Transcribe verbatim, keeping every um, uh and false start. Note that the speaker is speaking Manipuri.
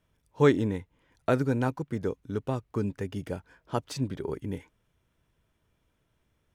ꯍꯣꯏ ꯏꯅꯦ ꯑꯗꯨꯒ ꯅꯥꯀꯨꯞꯄꯤꯗꯣ ꯂꯨꯄꯥ ꯀꯨꯟꯇꯒꯤꯒ ꯍꯥꯞꯆꯤꯟꯕꯤꯔꯛꯑꯣ ꯏꯅꯦ꯫